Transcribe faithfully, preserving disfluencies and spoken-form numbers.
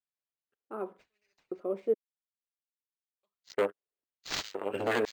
啊，吐槽是。